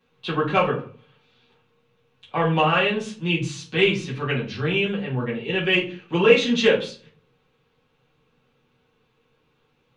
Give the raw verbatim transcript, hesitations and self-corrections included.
to recover. Our minds need space if we're going to dream and we're going to innovate. Relationships.